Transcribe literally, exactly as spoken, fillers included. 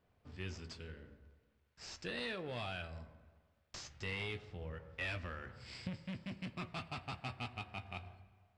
Visitor, stay a while. Stay forever.